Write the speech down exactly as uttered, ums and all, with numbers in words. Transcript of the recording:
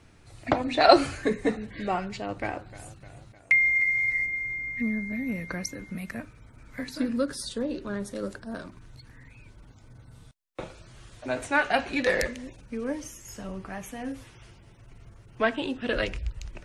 Bombshell. Bombshell props. You're a very aggressive makeup person. You look straight when I say look up. That's not up either. You were so aggressive. Why can't you put it like